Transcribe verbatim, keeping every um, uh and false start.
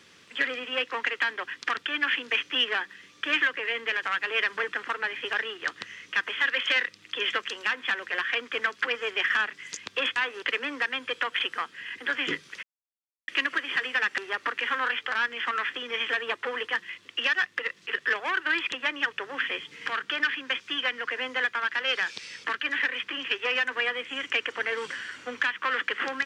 Yo le diría, y concretando, ¿por qué no se investiga qué es lo que vende la tabacalera envuelta en forma de cigarrillo? Que a pesar de ser, que es lo que engancha, lo que la gente no puede dejar, es ahí, tremendamente tóxico. Entonces, que no puede salir a la calle porque son los restaurantes, son los cines, es la vía pública. Y ahora, pero lo gordo es que ya ni autobuses. ¿Por qué no se investiga en lo que vende la tabacalera? ¿Por qué no se restringe? Yo ya no voy a decir que hay que poner un, un casco a los que fumen.